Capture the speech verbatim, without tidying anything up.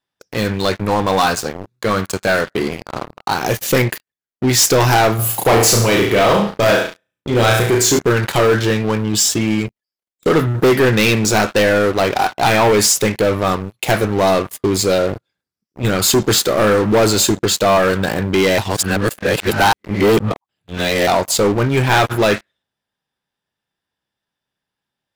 in like normalizing going to therapy. Um, I think we still have quite some way to go, but you know, I think it's super encouraging when you see sort of bigger names out there. Like I, I always think of um, Kevin Love, who's a you know superstar, or was a superstar in the N B A. I'll never forget that. So when you have like